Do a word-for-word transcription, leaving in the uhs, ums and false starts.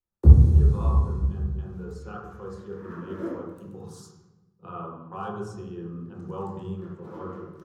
give up and, and, and the sacrifice you have to make for people's uh, privacy and, and well-being of the larger